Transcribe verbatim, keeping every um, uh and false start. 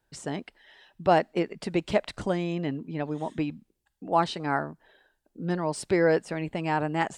sink, but it, to be kept clean, and you know we won't be washing our mineral spirits or anything out in that